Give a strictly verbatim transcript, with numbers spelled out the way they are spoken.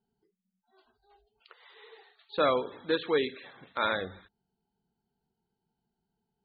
So this week, I